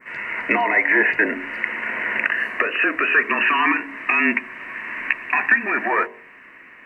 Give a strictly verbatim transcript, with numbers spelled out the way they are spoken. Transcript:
Non-existent. But super signal, Simon, and I think we've worked.